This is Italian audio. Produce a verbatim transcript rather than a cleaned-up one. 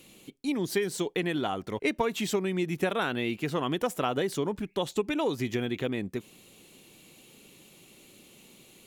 in un senso e nell'altro. E poi ci sono i mediterranei, che sono a metà strada e sono piuttosto pelosi genericamente.